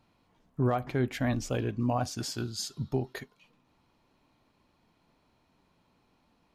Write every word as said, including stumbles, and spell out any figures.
Raico translated Mises's book